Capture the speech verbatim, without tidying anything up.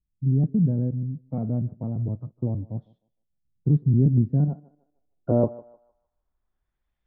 dia tuh dalam keadaan kepala botak pelontos, terus dia bisa eh,